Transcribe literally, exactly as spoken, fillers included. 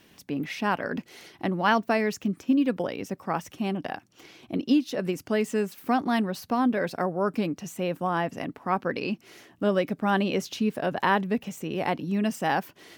It's being shattered, and wildfires continue to blaze across Canada. In each of these places, frontline responders are working to save lives and property. Lily Caprani is chief of advocacy at UNICEF.